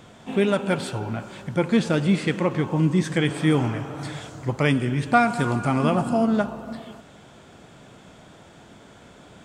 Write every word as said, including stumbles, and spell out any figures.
quella persona, e per questo agisce proprio con discrezione, lo prende in disparte, lontano dalla folla,